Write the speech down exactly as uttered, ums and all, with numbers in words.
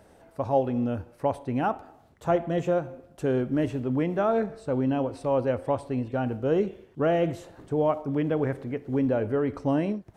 for holding the frosting up. Tape measure to measure the window so we know what size our frosting is going to be. Rags to wipe the window. We have to get the window very clean.